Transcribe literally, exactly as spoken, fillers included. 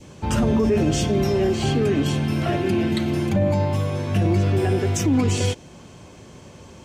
천구백이십육 년 시월 이십팔 일 경상남도 충무시